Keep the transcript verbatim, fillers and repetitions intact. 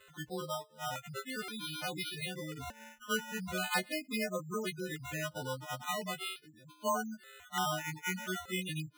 report about uh, conspiracy and how we should handle it as Christians. But I think we have a really good example of, of how much fun uh, and interesting and